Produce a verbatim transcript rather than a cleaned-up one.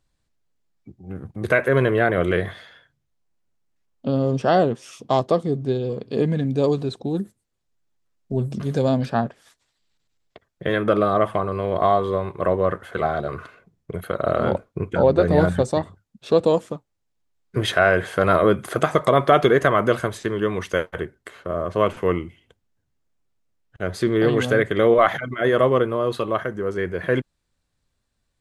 بتاعت امينيم يعني ولا ايه؟ أه مش عارف، اعتقد امينيم ده اولد سكول، والجديدة بقى مش عارف. يعني ده اللي اعرفه عنه ان هو اعظم رابر في العالم. هو فانت هو ده توفى الدنيا. صح؟ مش هو توفى؟ مش عارف، انا فتحت القناه بتاعته لقيتها معديه ال خمسين مليون مشترك، فصباح الفل. خمسين مليون ايوه ايوه. مشترك اللي هو حلم اي رابر ان هو يوصل لواحد يبقى زي ده، حلم.